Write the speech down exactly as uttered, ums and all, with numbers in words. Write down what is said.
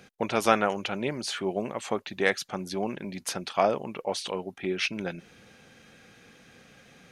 Unter seiner Unternehmensführung erfolgte die Expansion in die zentral- und osteuropäischen Länder.